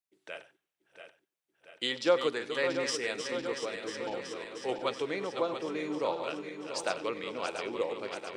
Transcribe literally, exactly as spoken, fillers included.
Il gioco del tennis è antico quanto il mondo, o quantomeno quanto l'Europa, stando almeno all'Europa che